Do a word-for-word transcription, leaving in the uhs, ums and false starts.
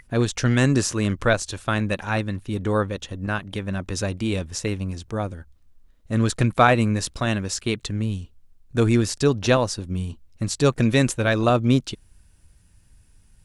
I was tremendously impressed to find that Ivan Fyodorovich had not given up his idea of saving his brother, and was confiding this plan of escape to me, though he was still jealous of me and still convinced that I loved Mitya.